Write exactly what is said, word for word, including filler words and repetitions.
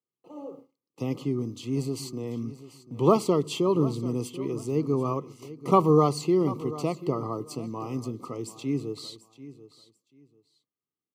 Thank you in Jesus' name. Bless our children's ministry as they go out. Cover us here and protect our hearts and minds in Christ Jesus.